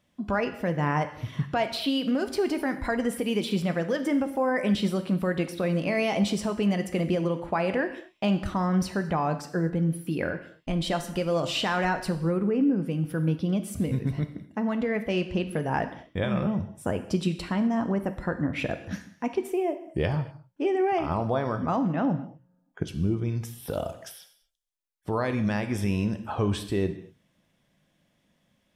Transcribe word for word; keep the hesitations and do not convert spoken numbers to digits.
bright for that. But she moved to a different part of the city that she's never lived in before, and she's looking forward to exploring the area, and she's hoping that it's going to be a little quieter and calms her dog's urban fear. And she also gave a little shout out to Roadway Moving for making it smooth. I wonder if they paid for that. Yeah, I don't know. It's like, did you time that with a partnership? I could see it. Yeah. Either way. I don't blame her. Oh, no. Because moving sucks. Variety Magazine hosted